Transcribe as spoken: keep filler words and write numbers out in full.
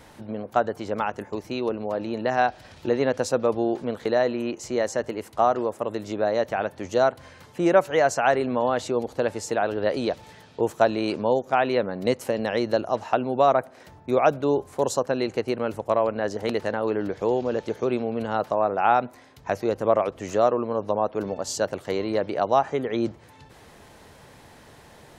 من قادة جماعة الحوثي والموالين لها الذين تسببوا من خلال سياسات الإفقار وفرض الجبايات على التجار في رفع أسعار المواشي ومختلف السلع الغذائية. وفقا لموقع اليمن نت، فإن عيد الأضحى المبارك يعد فرصة للكثير من الفقراء والنازحين لتناول اللحوم التي حرموا منها طوال العام، حيث يتبرع التجار والمنظمات والمؤسسات الخيرية بأضاحي العيد